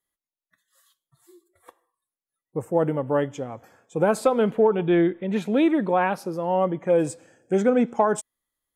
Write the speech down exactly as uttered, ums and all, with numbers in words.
before I do my brake job. So that's something important to do. And just leave your glasses on because there's going to be parts